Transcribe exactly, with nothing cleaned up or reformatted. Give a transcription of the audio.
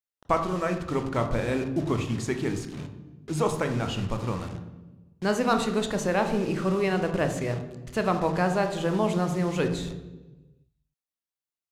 patronite.pl ukośnik Sekielski. Zostań naszym patronem. Nazywam się Gośka Serafim i choruję na depresję. Chcę Wam pokazać, że można z nią żyć.